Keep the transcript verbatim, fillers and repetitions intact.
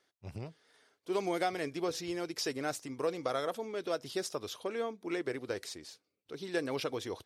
Mm-hmm. Τούτο μου έκανε εντύπωση είναι ότι ξεκινά στην πρώτη παράγραφο με το ατυχέστατο σχόλιο που λέει περίπου τα εξής. Το χίλια εννιακόσια είκοσι οκτώ